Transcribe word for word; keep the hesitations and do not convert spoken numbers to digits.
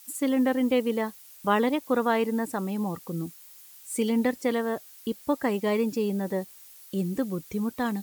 സിലിണ്ടറിന്റെ വില വളരെ കുറവായിരുന്ന സമയം ഓർക്കുന്നു. സിലിണ്ടർ ചെലവ് ഇപ്പൊ കൈകാര്യം ചെയ്യുന്നത് എന്ത് ബുദ്ധിമുട്ടാണ്.